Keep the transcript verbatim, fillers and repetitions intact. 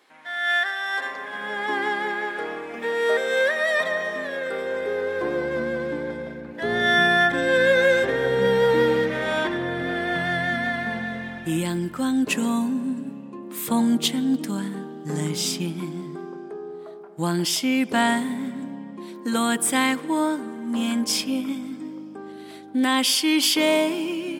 阳光中，风筝断了线，往事般落在我面前。那是谁